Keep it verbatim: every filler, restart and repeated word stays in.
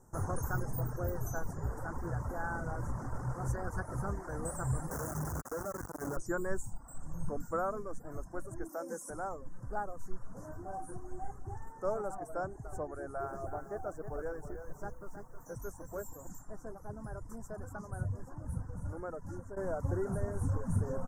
A lo mejor están descompuestas, están pirateadas, no sé, o sea que son de dudosa procedencia. Entonces la recomendación es comprarlos en los puestos que están de este lado. Claro, sí. Todos los que están sobre la banqueta, se podría decir. Exacto, exacto. Este es su puesto. Es el local número quince, el stand número quince. Número quince, atriles, este,